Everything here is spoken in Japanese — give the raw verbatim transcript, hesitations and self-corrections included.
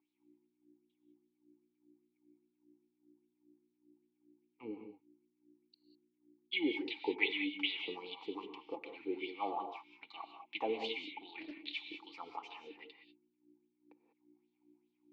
うん。キウイは結構ベリーベースのいちごとかブルーベリーのなんかビタミン C を結構参加されて